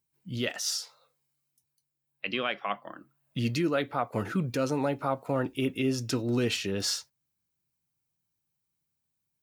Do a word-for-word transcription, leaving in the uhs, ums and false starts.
Yes. I do like popcorn. You do like popcorn. Who doesn't like popcorn? It is delicious.